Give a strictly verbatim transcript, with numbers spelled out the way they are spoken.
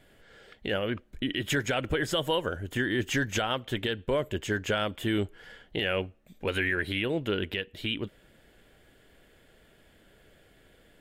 you know, it's your job to put yourself over. It's your it's your job to get booked. It's your job to, you know, whether you're a heel, to get heat with